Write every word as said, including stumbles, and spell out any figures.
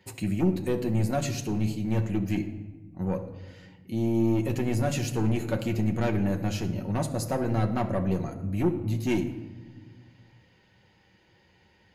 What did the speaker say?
вьют, это не значит, что у них и нет любви. Вот. И это не значит, что у них какие-то неправильные отношения. У нас поставлена одна проблема. Бьют детей.